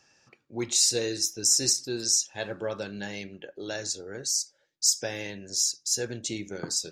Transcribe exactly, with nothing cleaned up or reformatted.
which says the sisters had a brother named Lazarus, spans seventy verses.